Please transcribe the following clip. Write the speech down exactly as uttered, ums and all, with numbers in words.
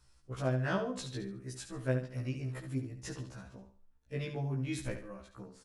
What I now want to do is to prevent any inconvenient tittle-tattle, any more newspaper articles,